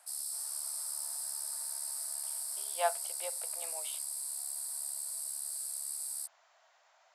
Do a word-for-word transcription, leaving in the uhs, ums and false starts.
и я к тебе поднимусь